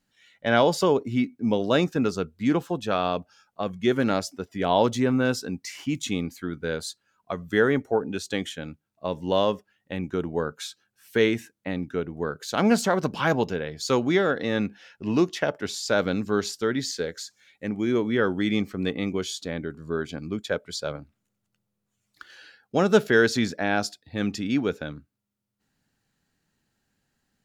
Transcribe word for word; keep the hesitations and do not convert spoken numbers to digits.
And I also, he, Melanchthon does a beautiful job of giving us the theology in this and teaching through this a very important distinction of love and good works, faith and good works. So I'm going to start with the Bible today. So we are in Luke chapter seven, verse thirty-six, and we, we are reading from the English Standard Version, Luke chapter seven. One of the Pharisees asked him to eat with him.